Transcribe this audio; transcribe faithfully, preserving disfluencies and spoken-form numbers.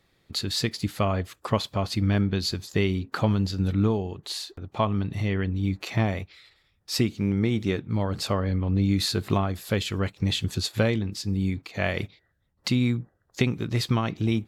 of sixty-five cross-party members of the Commons and the Lords, the Parliament here in the U K, seeking an immediate moratorium on the use of live facial recognition for surveillance in the U K. Do you think that this might lead